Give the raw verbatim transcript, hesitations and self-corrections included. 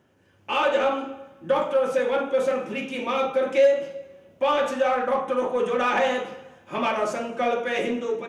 आज हम डॉक्टर से वन परसेंट फ्री की मांग करके पांच हजार डॉक्टरों को जोड़ा है। हमारा संकल्प है हिंदू